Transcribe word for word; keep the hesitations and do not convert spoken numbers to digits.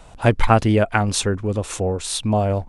Hypatia answered with a forced smile.